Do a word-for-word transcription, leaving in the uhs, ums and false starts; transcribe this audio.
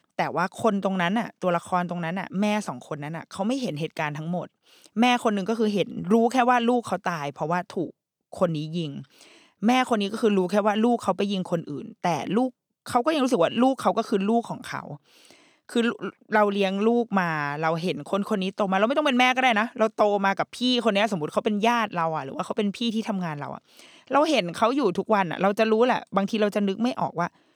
แต่ว่าคนตรงนั้นน่ะตัวละครตรงนั้นน่ะแม่สองคนนั้นน่ะเขาไม่เห็นเหตุการณ์ทั้งหมดแม่คนนึงก็คือเห็นรู้แค่ว่าลูกเขาตายเพราะว่าถูกคนนี้ยิงแม่คนนี้ก็คือรู้แค่ว่าลูกเขาไปยิงคนอื่นแต่ลูกเขาก็ยังรู้สึกว่าลูกเขาก็คือลูกของเขาคือเราเลี้ยงลูกมาเราเห็นคนคนนี้โตมาเราไม่ต้องเป็นแม่ก็ได้นะเราโตมากับพี่คนนี้สมมติเขาเป็นญาติเราอ่ะหรือว่าเขาเป็นพี่ที่ทำงานเราอ่ะเราเห็นเขาอยู่ทุกวันอ่ะเราจะรู้แหละบางทีเราจะนึกไม่ออกว่า